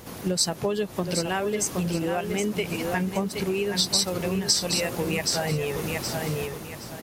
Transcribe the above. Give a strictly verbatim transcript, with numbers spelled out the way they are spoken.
Los apoyos controlables individualmente están construidos sobre una sólida cubierta de nieve.